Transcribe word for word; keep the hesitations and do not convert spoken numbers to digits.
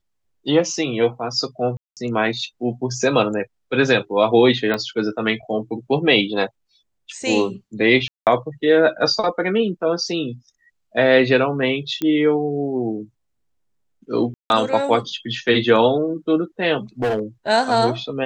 E assim, eu faço compras assim, mais tipo, por semana, né? Por exemplo, arroz, feijão, essas coisas eu também compro por mês, né? Tipo, Sim. deixo e tal, porque é só pra mim. Então, assim, é, geralmente eu, eu ah, um Dura. pacote tipo, de feijão todo tempo. Bom, Aham. arroz também.